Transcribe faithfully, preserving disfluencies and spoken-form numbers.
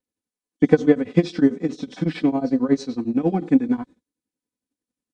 because we have a history of institutionalizing racism. No one can deny it.